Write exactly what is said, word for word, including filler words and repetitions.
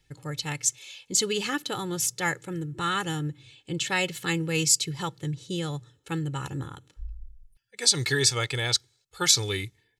cortex. And so we have to almost start from the bottom and try to find ways to help them heal from the bottom up. I guess I'm curious if I can ask personally,